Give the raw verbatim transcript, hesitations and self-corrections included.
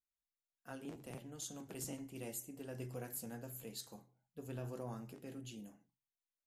All'interno sono presenti resti della decorazione ad affresco, dove lavorò anche Perugino.